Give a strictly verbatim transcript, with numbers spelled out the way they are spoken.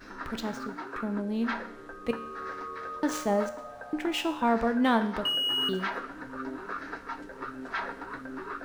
protested Tourmaline. The says country shall harbor none but thee.